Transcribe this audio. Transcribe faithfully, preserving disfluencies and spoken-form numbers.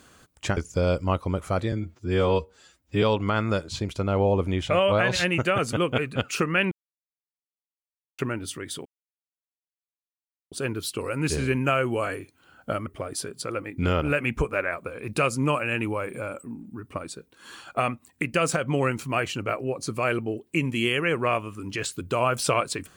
chat with uh, Michael McFadden, the old the old man that seems to know all of New South oh, Wales. And, and he does. Look, a tremendous, tremendous resource. End of story. And this yeah. is in no way um, replace it. So let me no, no. let me put that out there. It does not in any way uh, replace it. Um, it does have more information about what's available in the area rather than just the dive sites. If